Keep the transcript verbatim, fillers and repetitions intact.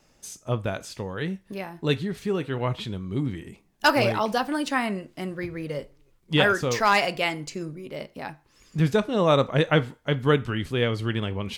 of that story. Yeah. Like you feel like you're watching a movie. Okay, like, I'll definitely try and, and reread it. Yeah. Or so, try again to read it. Yeah. There's definitely a lot of I, I've I've read briefly. I was reading like one